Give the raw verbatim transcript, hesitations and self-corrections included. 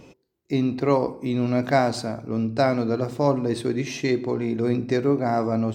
entrò in una casa lontano dalla folla e i suoi discepoli lo interrogavano